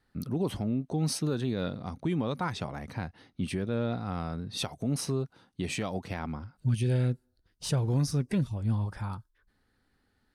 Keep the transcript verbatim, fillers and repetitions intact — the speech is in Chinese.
如果从公司的这个啊规模的大小来看，你觉得啊小公司也需要 O K R 吗？我觉得小公司更好用 O K R。